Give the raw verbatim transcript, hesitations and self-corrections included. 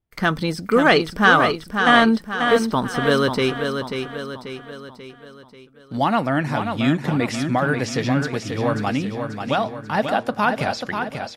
company's great power and responsibility. Want to learn how you can make smarter decisions with your money? Well, I've got the podcast for you.